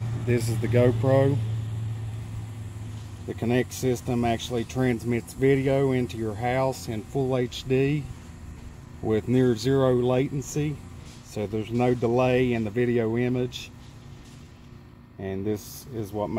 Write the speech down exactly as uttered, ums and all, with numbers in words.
This is the GoPro. The Kinect system actually transmits video into your house in full H D with near zero latency, so there's no delay in the video image, and this is what